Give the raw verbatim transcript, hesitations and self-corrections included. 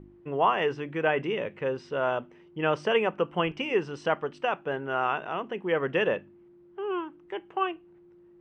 Y is a good idea because, uh, you know, setting up the pointee is a separate step, and uh, I don't think we ever did it. Hmm, good point.